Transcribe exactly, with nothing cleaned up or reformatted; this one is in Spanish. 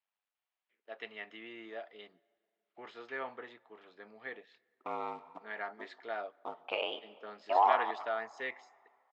La tenían dividida en cursos de hombres y cursos de mujeres, no era mezclado. Ok. Entonces, claro, yo estaba en sexto,